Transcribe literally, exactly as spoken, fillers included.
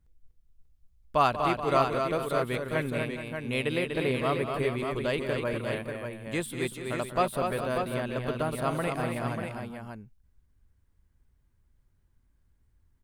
ਭਾਰਤੀ ਪੁਰਾਤੱਤਵ ਸਰਵੇਖਣ ਨੇ ਨੇੜਲੇ ਥਲੇਵਾਂ ਵਿਖੇ ਵੀ ਖੁਦਾਈ ਕਰਵਾਈ ਹੈ, ਜਿਸ ਵਿੱਚ ਹੜੱਪਾ ਸੱਭਿਅਤਾ ਦੀਆਂ ਲੱਭਤਾਂ ਸਾਹਮਣੇ ਆਈਆਂ ਹਨ।